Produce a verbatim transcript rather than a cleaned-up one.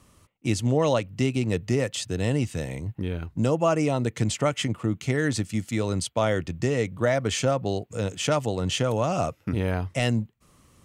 is more like digging a ditch than anything. Yeah. Nobody on the construction crew cares if you feel inspired to dig. Grab a shovel, uh, shovel and show up. Yeah. And